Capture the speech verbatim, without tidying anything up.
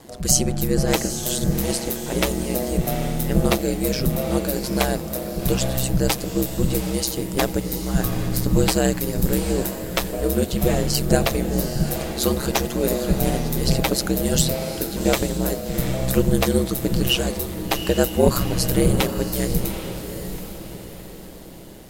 Спасибо тебе, зайка, что вместе, а я не один. Я многое вижу, многое знаю. То, что всегда с тобой будем вместе, я понимаю. С тобой, зайка, я в раю. Люблю тебя и всегда пойму. Сон хочу твой охранять. Если подскользнешься, то тебя поймать. Трудную минуту поддержать, когда плохо, настроение поднять.